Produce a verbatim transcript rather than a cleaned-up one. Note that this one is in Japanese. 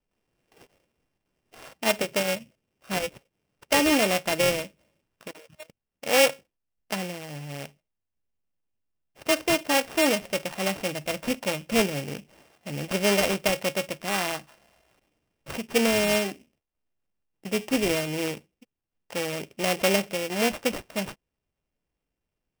あとこう、はい。二人の中で、こう、え、あのー、不特定多数の人と話すんだったら結構丁寧に、あの、自分が言いたいこととか、説明できるように、こう、なんとなくもう少し